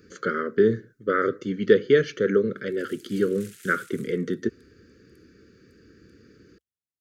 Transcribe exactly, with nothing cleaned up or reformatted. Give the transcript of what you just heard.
Aufgabe war die Wiederherstellung einer Regierung nach dem Ende des